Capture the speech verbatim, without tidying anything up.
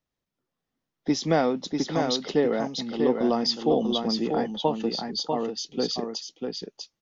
This mode this becomes mode clearer becomes in clearer localized in forms localized when the hypotheses are explicit.